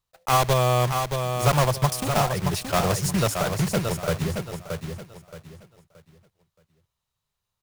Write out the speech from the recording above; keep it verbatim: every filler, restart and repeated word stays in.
Aber, aber, sag mal, was machst du da eigentlich gerade? Was ist denn das da? Was ist denn das bei dir?